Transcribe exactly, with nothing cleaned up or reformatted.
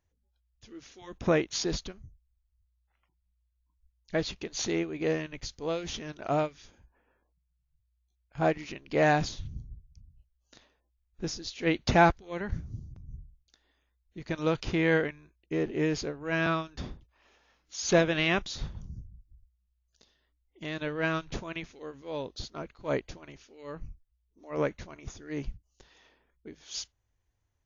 through four-plate system. As you can see, we get an explosion of hydrogen gas. This is straight tap water. You can look here and it is around seven amps and around twenty-four volts, not quite twenty-four, more like twenty-three. We've